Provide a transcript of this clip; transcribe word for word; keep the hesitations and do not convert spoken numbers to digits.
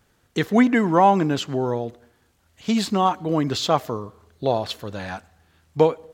If we do wrong in this world, He's not going to suffer loss for that. But